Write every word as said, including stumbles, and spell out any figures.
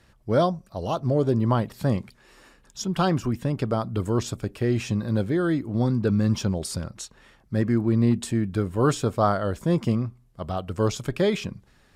Well, a lot more than you might think. Sometimes we think about diversification in a very one-dimensional sense. Maybe we need to diversify our thinking about diversification.